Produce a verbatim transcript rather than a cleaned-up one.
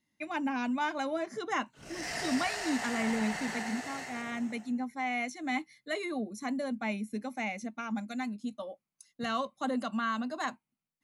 นี่มานานมากแล้วเว้ย คือแบบ คือไม่มีอะไรเลย คือไปกินข้าวกัน ไปกินกาแฟ ใช่ไหม แล้วอยู่ ๆ ฉันเดินไปซื้อกาแฟ ใช่เปล่า มันก็นั่งอยู่ที่โต๊ะ แล้วพอเดินกลับมามันก็แบบ